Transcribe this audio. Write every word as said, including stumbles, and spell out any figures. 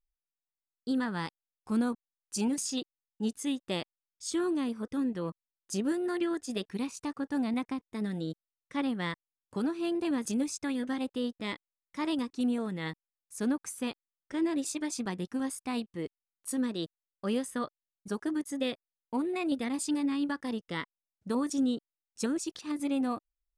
今は、この地主について、生涯ほとんど自分の領地で暮らしたことがなかったのに、彼は、この辺では地主と呼ばれていた。彼が奇妙な、そのくせ、かなりしばしば出くわすタイプ、つまり、およそ、俗物で、女にだらしがないばかりか、同時に、常識外れの、